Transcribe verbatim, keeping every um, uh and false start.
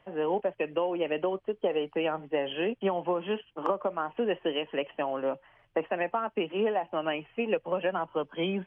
à zéro parce que d'autres, il y avait d'autres titres qui avaient été envisagés. Puis on va juste recommencer de ces réflexions-là. Fait que ça ne met pas en péril à ce moment-ci le projet d'entreprise